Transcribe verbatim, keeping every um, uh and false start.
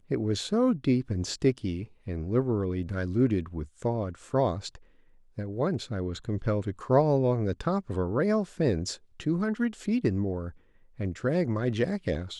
It was so deep and sticky and liberally diluted with thawed frost that once I was compelled to crawl along the top of a rail fence two hundred feet and more and drag my jackass.